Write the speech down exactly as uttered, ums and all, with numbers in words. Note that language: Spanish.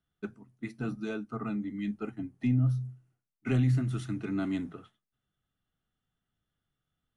deportistas de alto rendimiento argentinos realizan sus entrenamientos.